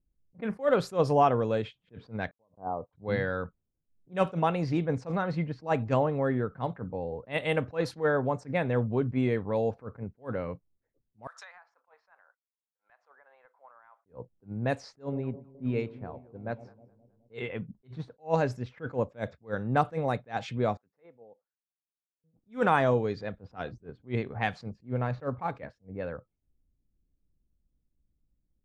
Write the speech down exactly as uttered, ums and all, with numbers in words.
Conforto still has a lot of relationships in that clubhouse Mhm. where, you know, if the money's even, sometimes you just like going where you're comfortable, a and a place where, once again, there would be a role for Conforto. Marte has to play center. The Mets are gonna need a corner outfield. The Mets still need D H help. The Mets it it just all has this trickle effect where nothing like that should be off the table. You and I always emphasize this. We have since you and I started podcasting together.